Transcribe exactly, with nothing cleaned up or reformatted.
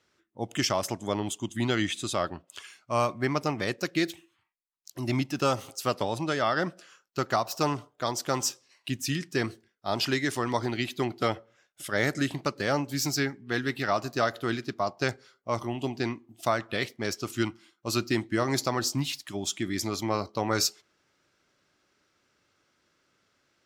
abgeschasselt worden, um es gut wienerisch zu sagen. Äh, wenn man dann weitergeht, in die Mitte der zweitausender Jahre, da gab es dann ganz, ganz gezielte Anschläge, vor allem auch in Richtung der Freiheitlichen Partei. Und wissen Sie, weil wir gerade die aktuelle Debatte auch rund um den Fall Teichtmeister führen, also die Empörung ist damals nicht groß gewesen, dass man damals